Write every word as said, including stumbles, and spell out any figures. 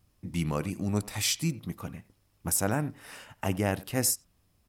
بیماری اونو تشدید میکنه. مثلا اگر کس